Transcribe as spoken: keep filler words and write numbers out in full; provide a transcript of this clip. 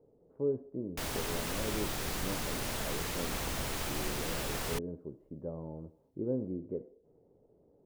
first thing that whenever our friends would sit down, even we get